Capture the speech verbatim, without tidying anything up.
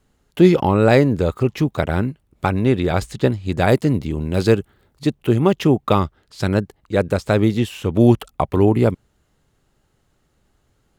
تُہۍ آن لایِن دٲخلہٕ چھِو کران، پننہِ ریاستہٕ چٮ۪ن ہِدایتَن دِیِو نظر زِ تۄہہِ ما چھِو کانٛہہ سند یا دستاویزی ثبوت اپلوڈ یا